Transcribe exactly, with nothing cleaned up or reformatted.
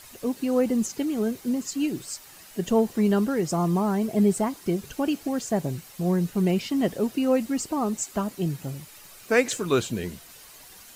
opioid and stimulant misuse. The toll-free number is online and is active twenty-four seven. More information at opioid response dot info. Thanks for listening.